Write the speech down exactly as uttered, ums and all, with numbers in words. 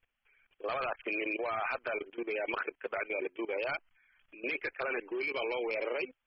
labadaas nin waa hadda la duubayaa maqrib ka bacdi la duubayaa ninka kalena gooli baa loo weeraray